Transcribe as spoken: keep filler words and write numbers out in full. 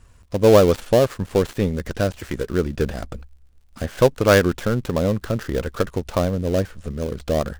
Although I was far from foreseeing the catastrophe that really did happen, I felt that I had returned to my own country at a critical time in the life of the miller's daughter.